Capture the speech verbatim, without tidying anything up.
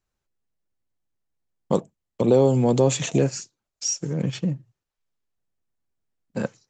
وال- والله هو الموضوع فيه خلاف، بس ماشي.